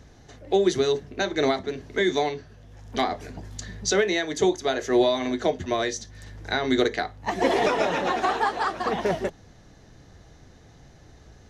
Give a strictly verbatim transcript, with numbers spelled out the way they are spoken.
Always will, never going to happen, move on, not happening. So in the end we talked about it for a while and we compromised and we got a cat.